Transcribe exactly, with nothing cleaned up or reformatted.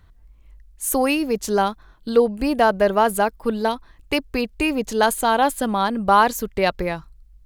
ਸੋਈ ਵਿਚਲਾ ਲੋਬੀ ਦਾ ਦਰਵਾਜ਼ਾ ਖੁੱਲ੍ਹਾ ਤੇ ਪੇਟੀ ਵਿਚਲਾ ਸਾਰਾ ਸਮਾਨ ਬਾਹਰ ਸੁੱਟਿਆ ਪਿਆ.